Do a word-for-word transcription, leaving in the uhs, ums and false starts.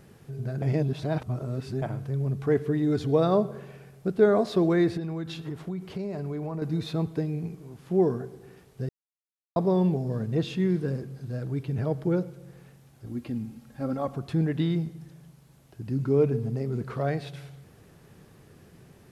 that I hand to staff. Uh, yeah, they want to pray for you as well. But there are also ways in which, if we can, we want to do something for the problem or an issue that, that we can help with, that we can have an opportunity to do good in the name of the Christ.